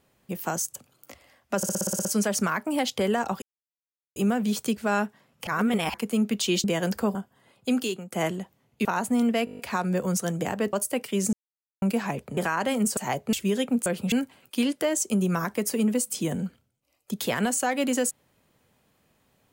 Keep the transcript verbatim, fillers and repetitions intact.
gefasst. Was uns als Markenhersteller auch immer wichtig war, kam ein Marketingbudget während Corona. Im Gegenteil, über Phasen hinweg haben wir unseren Werbebudget trotz der Krisen gehalten. Gerade in so Zeiten schwierigen solchen gilt es, in die Marke zu investieren. Die Kernaussage dieses